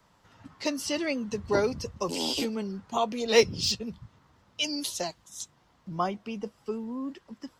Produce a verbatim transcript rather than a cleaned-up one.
Considering the growth of human population, insects might be the food of the